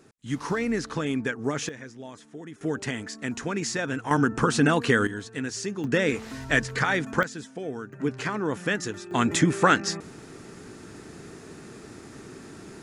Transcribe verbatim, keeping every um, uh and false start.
Ukraine has claimed that Russia has lost forty-four tanks and twenty-seven armored personnel carriers in a single day as Kyiv presses forward with counteroffensives on two fronts.